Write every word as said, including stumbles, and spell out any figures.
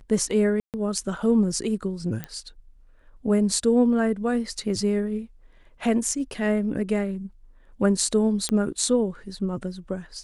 This eyrie was the homeless eagle's nest. When storm laid waste his eyrie, hence he came again, when storm smote sore his mother's breast.